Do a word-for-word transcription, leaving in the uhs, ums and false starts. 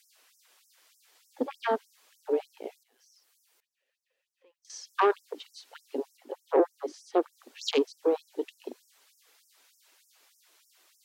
And I have gray areas. Things aren't just like the floor is several shades gray between.